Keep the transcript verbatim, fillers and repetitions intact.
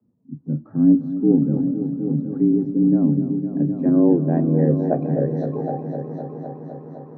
The current school building was previously known as General Vanier Secondary School.